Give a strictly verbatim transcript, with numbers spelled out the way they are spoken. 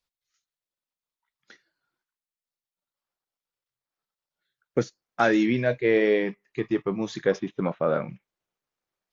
Pues adivina qué, qué tipo de música es System of a Down.